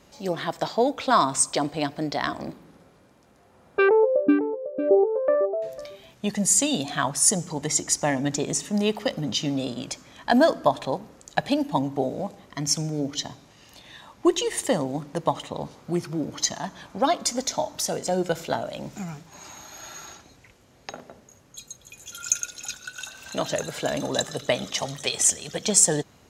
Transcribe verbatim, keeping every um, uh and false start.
You'll have the whole class jumping up and down. You can see how simple this experiment is from the equipment you need. A milk bottle, a ping pong ball and some water. Would you fill the bottle with water right to the top so it's overflowing? All right. Not overflowing all over the bench, obviously, but just so that